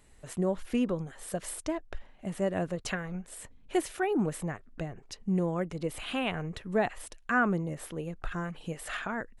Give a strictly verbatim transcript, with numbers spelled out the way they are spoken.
There was no feebleness of step as at other times. His frame was not bent, nor did his hand rest ominously upon his heart.